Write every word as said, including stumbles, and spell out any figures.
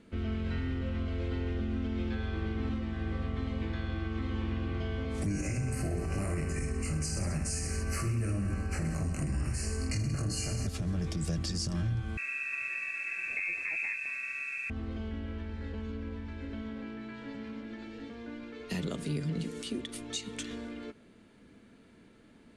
We aim for clarity, transparency, freedom from compromise, and constructive family-led design. I love you and your beautiful children.